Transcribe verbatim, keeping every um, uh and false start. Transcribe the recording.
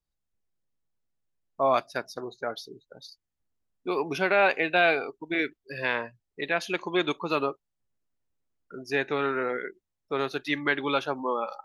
ও আচ্ছা আচ্ছা, বুঝতে পারছি বুঝতে পারছি। তো বিষয়টা এটা খুবই, হ্যাঁ, এটা আসলে খুবই দুঃখজনক যে তোর তোর হচ্ছে টিমমেট গুলা সব